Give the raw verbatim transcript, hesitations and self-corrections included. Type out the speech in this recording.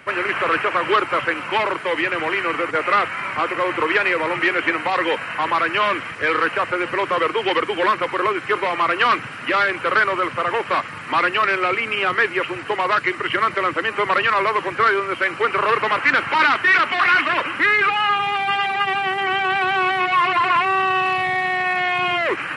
Lista rechaza Huertas en corto, viene Molinos desde atrás, ha tocado Troviani, el balón viene sin embargo a Marañón, el rechace de pelota a Verdugo, Verdugo lanza por el lado izquierdo a Marañón, ya en terreno del Zaragoza, Marañón en la línea media, es un toma daca impresionante, lanzamiento de Marañón al lado contrario donde se encuentra Roberto Martínez, para, tira, porrazo, y ¡gol!